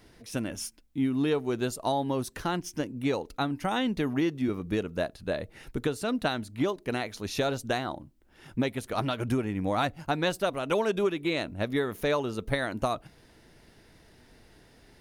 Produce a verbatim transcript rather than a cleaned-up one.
perfectionist. You live with this almost constant guilt. I'm trying to rid you of a bit of that today, because sometimes guilt can actually shut us down, make us go, I'm not going to do it anymore. I, I messed up and I don't want to do it again. Have you ever failed as a parent and thought,